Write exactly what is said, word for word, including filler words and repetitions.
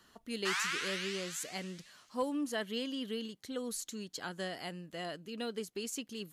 populated areas, and homes are really, really close to each other, and uh, you know, there's basically